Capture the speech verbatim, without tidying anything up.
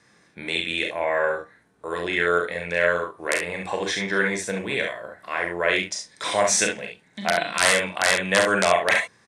maybe are earlier in their writing and publishing journeys than we are. I write constantly. Mm-hmm. I, I am I am never not writing.